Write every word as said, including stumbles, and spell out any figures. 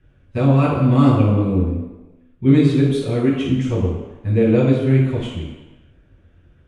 Thou art a milder among women. Women's lips are rich in trouble, and their love is very costly.